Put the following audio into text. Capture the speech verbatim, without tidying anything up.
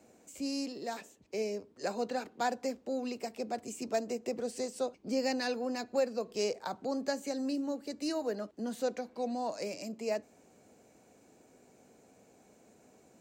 Si las, eh, las otras partes públicas que participan de este proceso llegan a algún acuerdo que apunta hacia el mismo objetivo, bueno, nosotros como eh, entidad